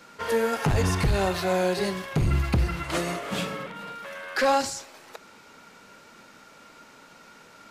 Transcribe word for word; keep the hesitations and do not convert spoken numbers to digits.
Your eyes covered in ink and bleach. Cross